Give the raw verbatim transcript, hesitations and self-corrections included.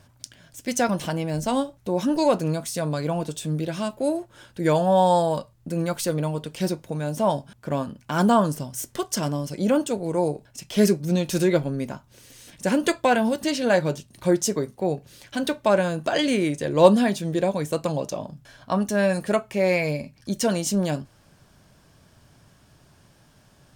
스피치 학원 다니면서 또 한국어 능력 시험 막 이런 것도 준비를 하고 또 영어 능력 시험 이런 것도 계속 보면서 그런 아나운서, 스포츠 아나운서 이런 쪽으로 이제 계속 문을 두들겨 봅니다. 이제 한쪽 발은 호텔 신라에 거, 걸치고 있고 한쪽 발은 빨리 이제 런할 준비를 하고 있었던 거죠. 아무튼 그렇게 이천이십 년